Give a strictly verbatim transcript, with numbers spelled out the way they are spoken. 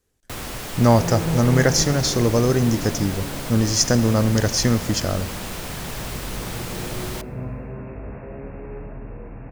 Nota: la numerazione ha solo valore indicativo, non esistendo una numerazione ufficiale.